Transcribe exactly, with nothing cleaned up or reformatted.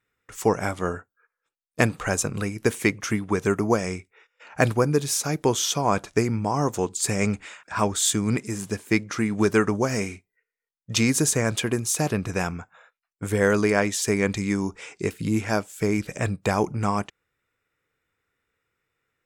forever. And presently the fig tree withered away. And when the disciples saw it, they marveled, saying, How soon is the fig tree withered away? Jesus answered and said unto them, Verily I say unto you, if ye have faith and doubt not,